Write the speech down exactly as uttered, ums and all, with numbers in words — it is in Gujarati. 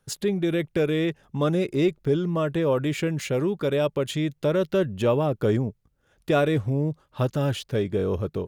કાસ્ટિંગ ડિરેક્ટરે મને એક ફિલ્મ માટે ઓડિશન શરૂ કર્યા પછી તરત જ જવા કહ્યું ત્યારે હું હતાશ થઈ ગયો હતો.